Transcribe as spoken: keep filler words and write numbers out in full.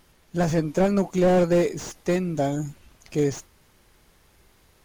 La central nuclear de Stendal, que